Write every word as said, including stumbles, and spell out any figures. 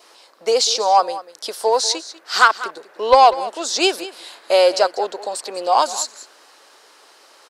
deste homem que fosse rápido. Logo, inclusive, é, de acordo com os criminosos,